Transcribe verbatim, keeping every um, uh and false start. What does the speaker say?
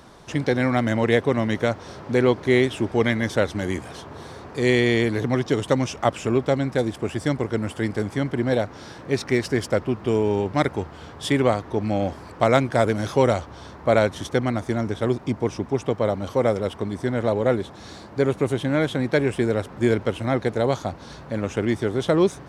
sin tener una memoria económica de lo que suponen esas medidas. Eh, les hemos dicho que estamos absolutamente a disposición porque nuestra intención primera es que este estatuto marco sirva como palanca de mejora para el Sistema Nacional de Salud y, por supuesto, para mejora de las condiciones laborales de los profesionales sanitarios y, de las, y del personal que trabaja en los servicios de salud.